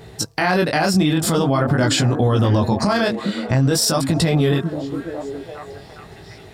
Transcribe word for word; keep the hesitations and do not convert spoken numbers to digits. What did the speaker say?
added as needed for the water production or the local climate, and this self-contained unit